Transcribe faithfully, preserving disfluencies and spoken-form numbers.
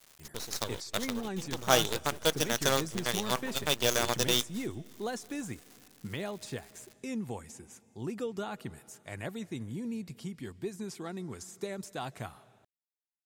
ভাই ওখানকার যে ন্যাচারাল ভাই গেলে আমাদের এই mail checks, invoices, legal documents, and everything you need to keep your business running with stamps dot com.